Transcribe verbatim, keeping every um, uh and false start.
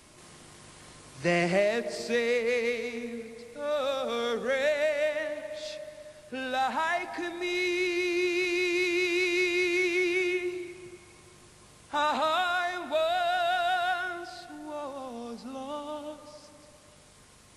that saved a wretch like me. I once was lost,